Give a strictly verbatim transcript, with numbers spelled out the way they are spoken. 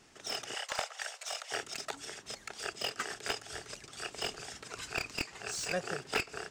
Sletten.